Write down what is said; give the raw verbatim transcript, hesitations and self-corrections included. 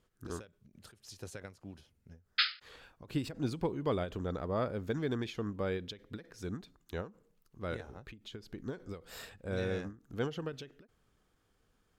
Ja. Deshalb trifft sich das ja ganz gut. Nee. Okay, ich habe eine super Überleitung dann aber. Wenn wir nämlich schon bei Jack Black sind, ja, weil ja. Peaches, ne? So, äh, ja. Wenn wir schon bei Jack Black